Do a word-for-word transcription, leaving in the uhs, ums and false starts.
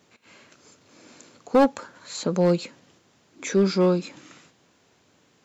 куб свой чужой